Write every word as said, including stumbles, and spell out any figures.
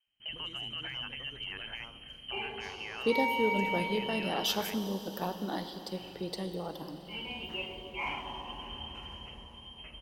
Federführend war hierbei der Aschaffenburger Gartenarchitekt Peter Jordan.